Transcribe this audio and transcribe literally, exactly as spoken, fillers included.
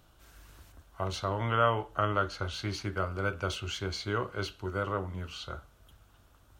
El segon grau en l'exercici del dret d'associació és poder reunir-se.